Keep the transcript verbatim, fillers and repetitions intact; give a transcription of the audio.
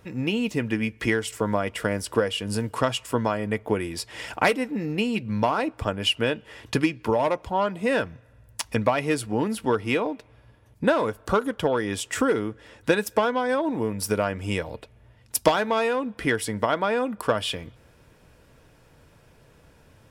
didn't need him to be pierced for my transgressions and crushed for my iniquities. I didn't need my punishment to be brought upon him. And by his wounds we're healed? No, if purgatory is true, then it's by my own wounds that I'm healed. It's by my own piercing, by my own crushing.